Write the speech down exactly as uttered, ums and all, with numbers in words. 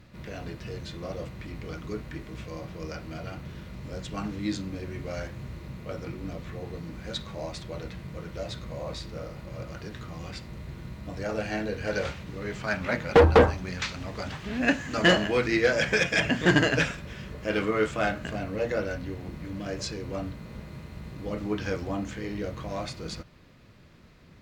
Apparently it takes a lot of people, and good people for, for that matter. That's one reason maybe why why the lunar program has cost what it what it does cost, uh, or, or did cost. On the other hand, it had a very fine record, and I think we have to knock on knock on wood here. Had a very fine fine record, and you you might say one what would have one failure cost us?